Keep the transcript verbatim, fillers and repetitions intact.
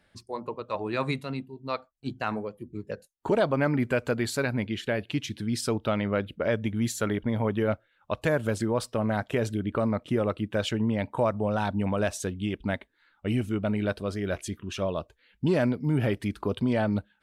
pontokat, ahol javítani tudnak, így támogatjuk őket. Korábban említetted, és szeretnék is rá egy kicsit visszautalni, vagy eddig visszalépni, hogy a tervezőasztalnál kezdődik annak kialakítása, hogy milyen karbonlábnyoma lesz egy gépnek a jövőben, illetve az életciklusa alatt. Milyen műhelytitkot, milyen